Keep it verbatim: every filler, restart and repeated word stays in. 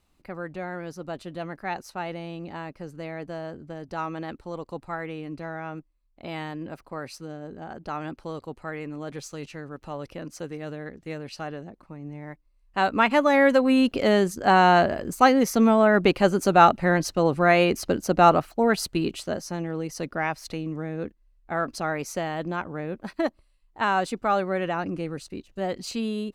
covered Durham. It was a bunch of Democrats fighting because uh, they're the, the dominant political party in Durham. And, of course, the uh, dominant political party in the legislature, Republicans. So the other the other side of that coin there. Uh, my headliner of the week is uh, slightly similar because it's about Parents' Bill of Rights, but it's about a floor speech that Senator Lisa Grafstein wrote, or I'm sorry, said, not wrote. uh, she probably wrote it out and gave her speech. But she